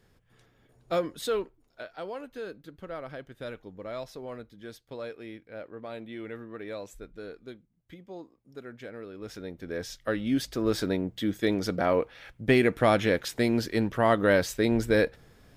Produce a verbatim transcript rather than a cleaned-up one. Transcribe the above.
Um, so I wanted to, to put out a hypothetical, but I also wanted to just politely uh, remind you and everybody else that the, the people that are generally listening to this are used to listening to things about beta projects, things in progress, things that